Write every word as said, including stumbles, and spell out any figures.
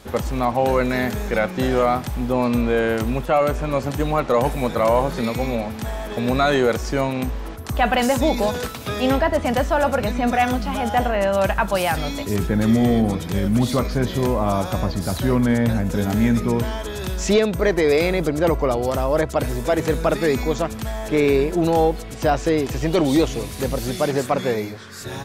Persona jóvenes, creativas, donde muchas veces no sentimos el trabajo como trabajo, sino como, como una diversión. Que aprendes buco y nunca te sientes solo porque siempre hay mucha gente alrededor apoyándote. Eh, tenemos eh, mucho acceso a capacitaciones, a entrenamientos. Siempre T V N permite a los colaboradores participar y ser parte de cosas que uno se, hace, se siente orgulloso de participar y ser parte de ellos.